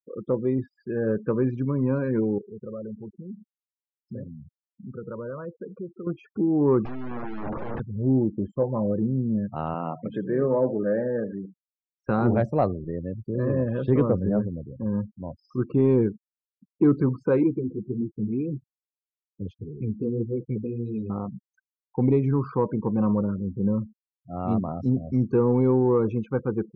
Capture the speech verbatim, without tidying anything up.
talvez, é, talvez de manhã eu, eu trabalhe um pouquinho, né? Pra trabalhar, mas é questão tipo de minutos, só uma horinha, ah, entendeu? Algo leve, sabe? O resto é lazer, né? Porque é, chega também, né? É. Nossa. Porque eu tenho que sair, eu tenho que compromisso também. Então eu vou também. Combinei de ir no shopping com a minha namorada, entendeu? Ah, massa. E, massa. Então eu, a gente vai fazer